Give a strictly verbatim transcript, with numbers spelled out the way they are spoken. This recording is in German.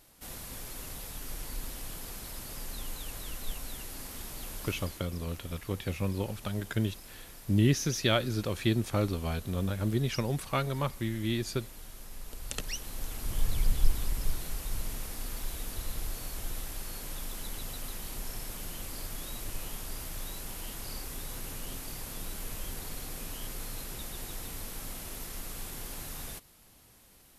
Geschafft werden sollte. Das wurde ja schon so oft angekündigt. Nächstes Jahr ist es auf jeden Fall soweit. Und dann haben wir nicht schon Umfragen gemacht. Wie, wie ist es?